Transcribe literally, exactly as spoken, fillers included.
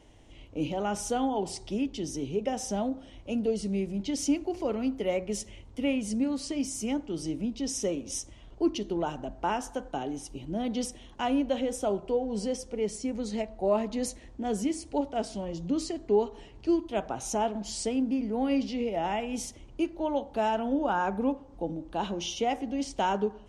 Em relação aos kits de irrigação, em dois mil e vinte e cinco foram entregues três mil seiscentos e vinte e seis. O titular da pasta, Thales Fernandes, ainda ressaltou os expressivos recordes nas exportações do setor, que ultrapassaram cem bilhões de reais e colocaram o agro como carro-chefe do Estado